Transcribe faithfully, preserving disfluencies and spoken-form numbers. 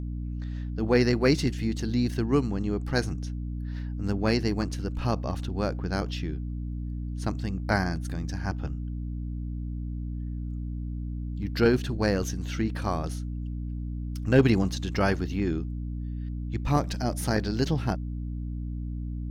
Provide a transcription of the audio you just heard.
the way they waited for you to leave the room when you were present, and the way they went to the pub after work without you. Something bad's going to happen. You drove to Wales in three cars. Nobody wanted to drive with you. You parked outside a little hut